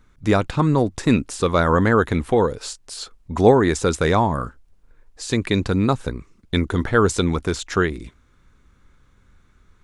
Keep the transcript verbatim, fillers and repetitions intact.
The autumnal tints of our American forests, glorious as they are, sink into nothing in comparison with this tree.